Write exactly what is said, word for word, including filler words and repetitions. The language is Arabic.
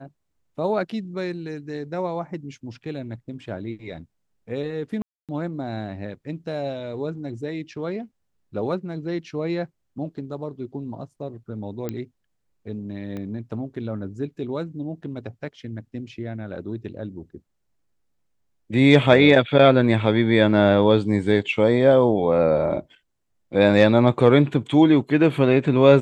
فهو اكيد ب- ال- د- دواء واحد مش مشكله انك تمشي عليه يعني. آه، في نقطه مهمه يا ايهاب، انت وزنك زايد شويه. لو وزنك زايد شويه ممكن ده برضو يكون مؤثر في موضوع الايه، ان ان انت ممكن لو نزلت الوزن ممكن ما تحتاجش انك تمشي يعني على ادويه القلب وكده. دي آه، حقيقة فعلا يا حبيبي، انا وزني زايد شوية و يعني يعني انا قارنت بطولي وكده، فلقيت الوزن